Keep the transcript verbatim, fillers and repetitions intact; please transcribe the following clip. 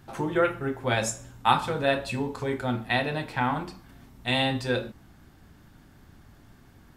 approve your request. After that, you will click on add an account, and uh,